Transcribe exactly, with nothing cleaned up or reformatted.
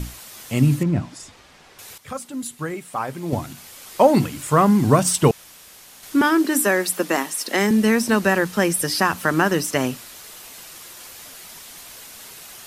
anything else. Custom Spray five in one. Only from Rust-Oleum. Mom deserves the best, and there's no better place to shop for Mother's Day